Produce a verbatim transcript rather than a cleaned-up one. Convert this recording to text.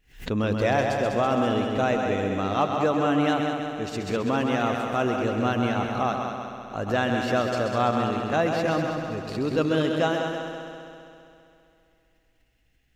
זאת אומרת, היה צבא אמריקאי במערב גרמניה, ושגרמניה הפכה לגרמניה אחת. עדיין נשאר צבא אמריקאי שם, וציוד אמריקאי.